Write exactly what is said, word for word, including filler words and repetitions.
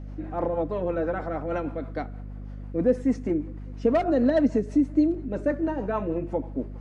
الربطوه ولا ترخرخ ولا مفكة. وده السيستم. شبابنا اللابس السيستم مسكنا قاموا هم فكوا.